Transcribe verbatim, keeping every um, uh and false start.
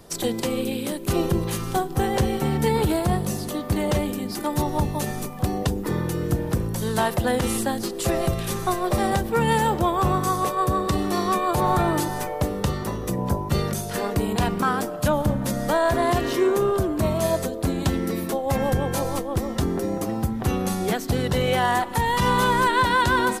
Yesterday a king, but baby, yesterday is gone. Life plays such a trick on everyone, pounding at my door, but as you never did before. Yesterday I